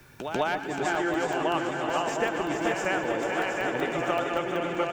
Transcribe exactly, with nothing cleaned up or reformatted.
Black and Mysterio blocking Stephanie's next satellite. And if you thought W W E